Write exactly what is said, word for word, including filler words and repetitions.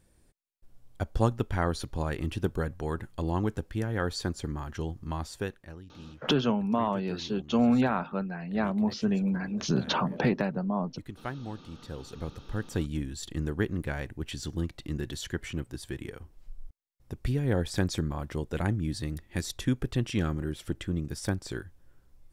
I plugged the power supply into the breadboard along with the P I R sensor module, MOSFET, L E D. 这种帽也是中亚和南亚穆斯林男子常佩戴的帽子。You can find more details about the parts I used in the written guide, which is linked in the description of this video. The P I R sensor module that I'm using has two potentiometers for tuning the sensor.